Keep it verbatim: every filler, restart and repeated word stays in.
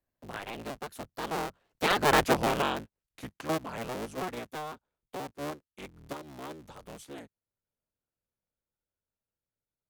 भाड्यान घेवपाक सोदतलो त्या घराच्या हॉलांत कितलो भायलो उजवाड येता तो पळोवन एकदम मन धादोसलें.